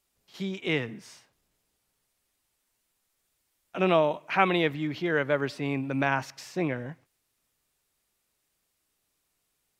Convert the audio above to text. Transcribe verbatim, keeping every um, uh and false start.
He is. I don't know how many of you here have ever seen The Masked Singer.